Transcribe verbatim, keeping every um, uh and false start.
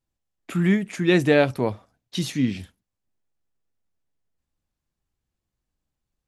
plus tu laisses derrière toi. Qui suis-je?